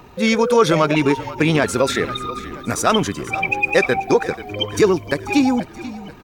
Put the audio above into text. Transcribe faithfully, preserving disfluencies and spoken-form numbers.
И его тоже могли бы принять за волшебника. На самом же деле, этот доктор делал такие